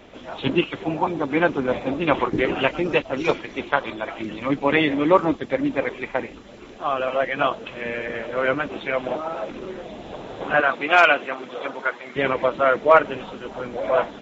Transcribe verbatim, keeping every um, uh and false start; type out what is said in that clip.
Sentís que fue un buen campeonato de Argentina porque la gente ha salido a festejar en la Argentina. Hoy por ahí el dolor no te permite reflejar eso. No, la verdad que no. Eh, obviamente llegamos a la final, hacía mucho tiempo que Argentina no pasaba el cuarto y nosotros pudimos jugar